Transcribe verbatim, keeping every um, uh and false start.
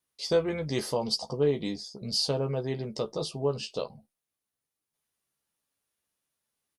Tektabin i d-yeffɣen s teqbaylit, nessaram ad ilint aṭas n wannect-a.